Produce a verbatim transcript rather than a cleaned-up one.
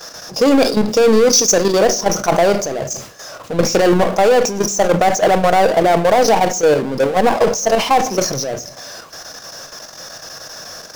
كاين إمكانية تغييرات في هذه القضايا الثلاثة، ومن خلال المعطيات اللي تسربات على مراجعة المدونة أو التصريحات اللي خرجت.